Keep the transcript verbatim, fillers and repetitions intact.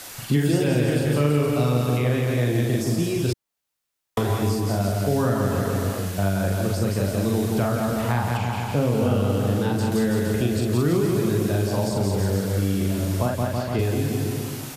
Here's a, here's a photo of Anakin, and you can see the his uh, forearm. Uh, it looks like a, a little dark patch. Oh, wow. And that's where the penis grew, and then that's also where the uh, butt skin